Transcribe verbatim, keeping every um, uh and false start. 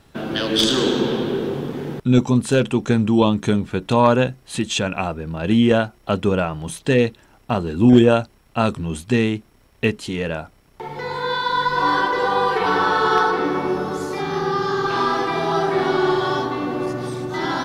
Në koncert u kënduan këngë fetare, si që janë Ave Maria, Adoramus Te, Alleluja, Agnus Dei e tjera.